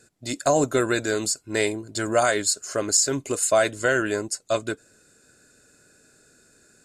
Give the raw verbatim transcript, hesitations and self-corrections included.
The algorithm's name derives from a simplified variant of the